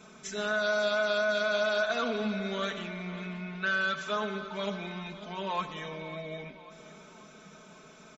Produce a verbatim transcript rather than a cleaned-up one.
نساءهم وإنا فوقهم قاهرون